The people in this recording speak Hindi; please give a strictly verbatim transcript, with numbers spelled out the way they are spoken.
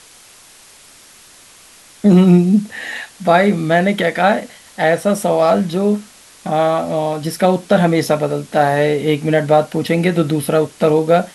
हम्म, भाई मैंने क्या कहा, ऐसा सवाल जो आ, आ, जिसका उत्तर हमेशा बदलता है, एक मिनट बाद पूछेंगे तो दूसरा उत्तर होगा,